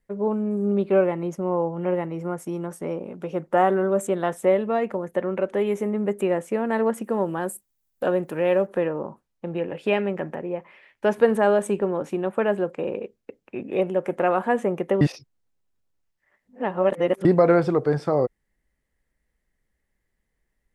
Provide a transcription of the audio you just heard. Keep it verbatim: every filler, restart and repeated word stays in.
algún microorganismo o un organismo así, no sé, vegetal o algo así en la selva y como estar un rato ahí haciendo investigación, algo así como más aventurero, pero en biología me encantaría. ¿Tú has pensado así como si no fueras lo que, en lo que trabajas, en qué te Y gustaría sí, trabajar? ¿Eres sí, varias veces lo he pensado.